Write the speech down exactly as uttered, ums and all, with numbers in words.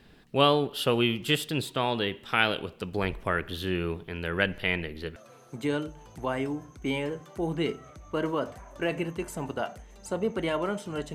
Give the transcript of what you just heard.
Well, so we just installed a pilot with the Blank Park Zoo in the Red Panda exhibit. जल, वायु, पेड़, पौधे, पर्वत, प्राकृतिक संपदा, सभी पर्यावरण संरक्षण